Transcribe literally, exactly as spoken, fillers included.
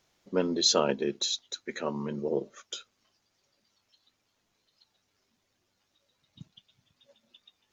Men decided to become involved.